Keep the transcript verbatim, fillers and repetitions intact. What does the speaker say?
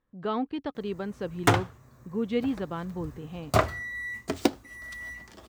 گاؤں کے تقریباً سبھی لوگ گوجری زبان بولتے ہیں۔